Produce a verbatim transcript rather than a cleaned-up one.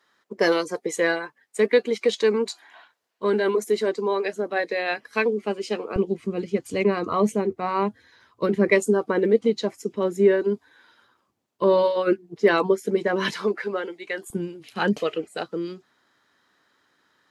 Das hat mich sehr, sehr glücklich gestimmt. Und dann musste ich heute Morgen erstmal bei der Krankenversicherung anrufen, weil ich jetzt länger im Ausland war und vergessen habe, meine Mitgliedschaft zu pausieren. Und ja, musste mich da mal darum kümmern, um die ganzen Verantwortungssachen.